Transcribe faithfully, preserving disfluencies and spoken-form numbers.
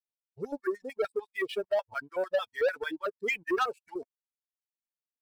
હું બિલ્ડિંગ એસોસિએશનના ભંડોળના ગેરવહીવટથી નિરાશ છું.